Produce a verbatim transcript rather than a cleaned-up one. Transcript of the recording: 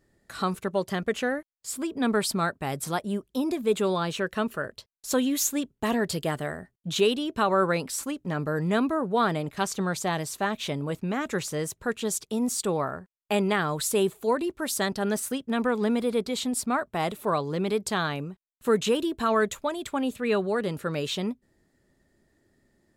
Comfortable temperature? Sleep Number smart beds let you individualize your comfort, so you sleep better together. J D Power ranks Sleep Number number one in customer satisfaction with mattresses purchased in-store. And now save forty percent on the Sleep Number limited edition smart bed for a limited time. For J D Power twenty twenty-three award information,